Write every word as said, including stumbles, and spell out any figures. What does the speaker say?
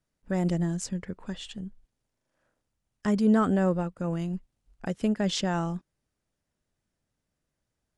Randon answered her question. I do not know about going. I think I shall.